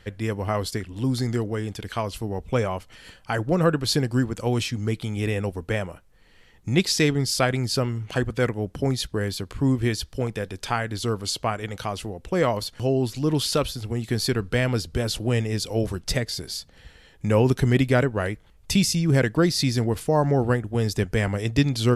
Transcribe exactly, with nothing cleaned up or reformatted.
idea of Ohio State losing their way into the college football playoff, I one hundred percent agree with O S U making it in over Bama. Nick Saban citing some hypothetical point spreads to prove his point that the Tide deserve a spot in the college football playoffs holds little substance when you consider Bama's best win is over Texas. No, the committee got it right. T C U had a great season with far more ranked wins than Bama and didn't deserve